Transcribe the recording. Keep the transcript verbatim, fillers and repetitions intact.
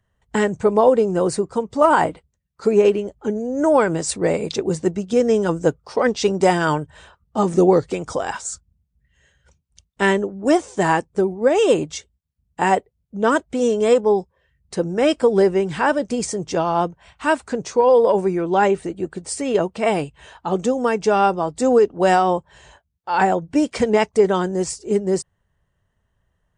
and promoting those who complied, creating enormous rage. It was the beginning of the crunching down of the working class. And with that, the rage at not being able to make a living, have a decent job, have control over your life, that you could see, okay, I'll do my job, I'll do it well, I'll be connected on this, in this